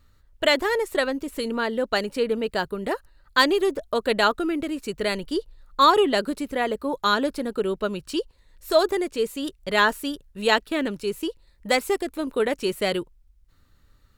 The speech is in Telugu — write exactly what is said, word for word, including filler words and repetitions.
ప్రధాన స్రవంతి సినిమాల్లో పనిచేయడమే కాకుండా, అనిరుధ్ ఒక డాక్యుమెంటరీ చిత్రానికి, ఆరు లఘు చిత్రాలకు ఆలోచనకు రూపం ఇచ్చి, శోధన చేసి, రాసి, వ్యాఖ్యానం చేసి, దర్శకత్వం కూడా చేశారు.